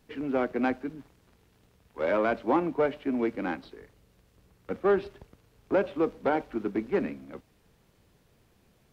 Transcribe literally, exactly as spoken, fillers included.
are connected? Well, that's one question we can answer. But first, let's look back to the beginning of